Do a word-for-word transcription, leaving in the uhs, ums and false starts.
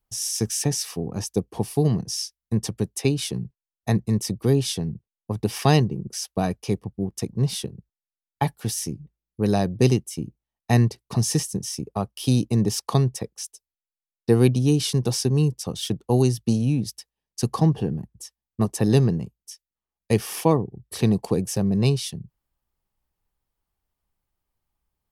successful as the performance, interpretation, and integration of the findings by a capable technician. Accuracy, reliability, and consistency are key in this context. The radiation dosimeter should always be used to complement, not eliminate, a thorough clinical examination.